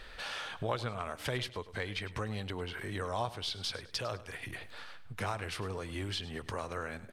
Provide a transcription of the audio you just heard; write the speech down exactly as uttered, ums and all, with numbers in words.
wasn't on our Facebook page. He'd bring you into his, your office and say, Tug, the, God is really using you, brother, and